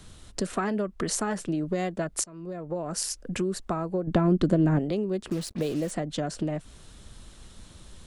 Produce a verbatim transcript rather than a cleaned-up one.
To find out precisely where that somewhere was, Drew Spargo down to the landing which Miss Bayliss had just left.